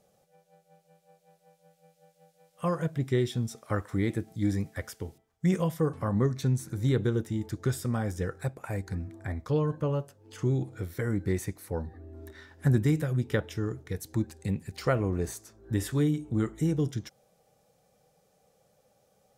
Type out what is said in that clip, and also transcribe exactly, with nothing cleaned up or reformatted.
Our applications are created using Expo. We offer our merchants the ability to customize their app icon and color palette through a very basic form. And the data we capture gets put in a Trello list. This way, we're able to